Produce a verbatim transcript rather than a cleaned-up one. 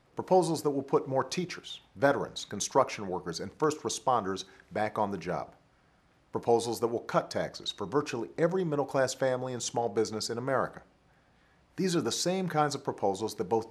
Proposals that will put more teachers, veterans, construction workers, and first responders back on the job. Proposals that will cut taxes for virtually every middle-class family and small business in America. These are the same kinds of proposals that both